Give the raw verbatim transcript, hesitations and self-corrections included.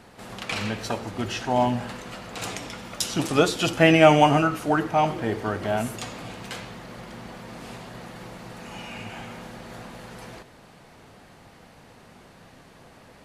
Mix up a good strong soup of this. Just painting on one hundred forty pound paper again.